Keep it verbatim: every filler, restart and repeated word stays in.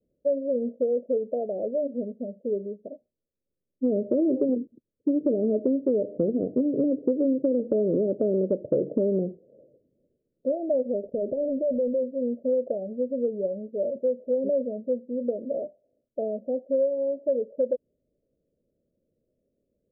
任何车可以到达任何想去的地方。嗯，所以这样听起来还真是挺好。那那骑自行车的时候，你要戴那个头盔吗？不用戴头盔，但是这边对自行车管制是个原则，就除了那种最基本的呃刹车或者车灯。